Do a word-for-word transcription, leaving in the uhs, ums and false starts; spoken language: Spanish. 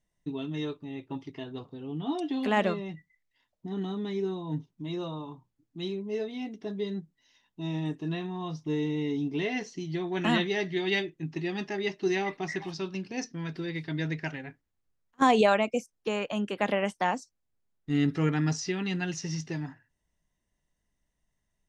igual medio eh, complicado, pero no, yo Claro. eh, no, no, me ha ido, me ha ido, me ha ido, me ha ido bien y también eh, tenemos de inglés y yo, bueno, ya Ah, había, yo ya anteriormente había estudiado para ser profesor de inglés, pero me tuve que cambiar de carrera ah, ¿y ahora qué, es- qué- en qué carrera estás? en programación y análisis de sistema.